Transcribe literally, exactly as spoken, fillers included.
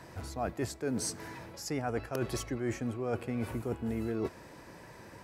a slight distance, see how the colour distribution's working, if you've got any real